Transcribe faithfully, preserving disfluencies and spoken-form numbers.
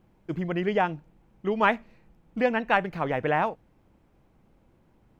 หรือพิมพ์วันนี้หรือยังรู้ไหมเรื่องนั้นกลายเป็นข่าวใหญ่ไปแล้ว